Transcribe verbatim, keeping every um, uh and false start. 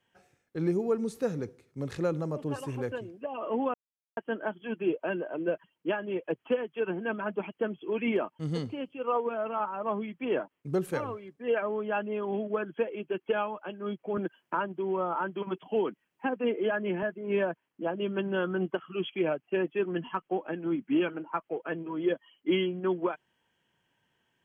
اللي هو المستهلك من خلال نمطه الاستهلاكي. لا هو حسن اخ جودي يعني التاجر هنا ما عنده حتى مسؤوليه. التاجر راه راه يبيع بالفعل، راه يبيع ويعني وهو الفائده تاعو انه يكون عنده عنده مدخول. هذه يعني هذه يعني من من دخلوش فيها. التاجر من حقه انه يبيع، من حقه انه ينوع.